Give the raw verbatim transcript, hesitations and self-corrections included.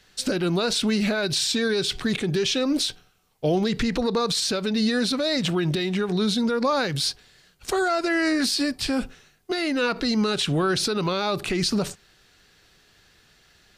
that unless we had serious preconditions, only people above seventy years of age were in danger of losing their lives. For others, it uh, may not be much worse than a mild case of the